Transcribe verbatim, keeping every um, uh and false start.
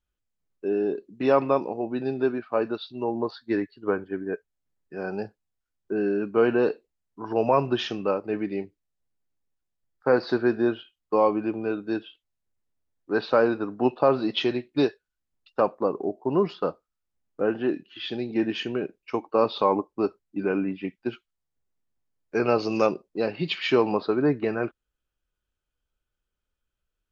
e, bir yandan hobinin de bir faydasının olması gerekir bence bir yani. E, Böyle roman dışında ne bileyim felsefedir, doğa bilimleridir vesairedir. Bu tarz içerikli kitaplar okunursa bence kişinin gelişimi çok daha sağlıklı ilerleyecektir. En azından yani hiçbir şey olmasa bile genel